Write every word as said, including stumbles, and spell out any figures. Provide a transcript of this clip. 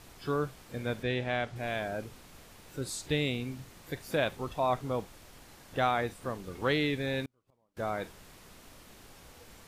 in that they have had sustained success. We're talking about guys from the Ravens, guys